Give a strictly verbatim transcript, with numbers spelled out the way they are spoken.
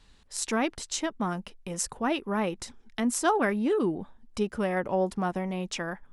Striped Chipmunk is quite right, and so are you, declared Old Mother Nature.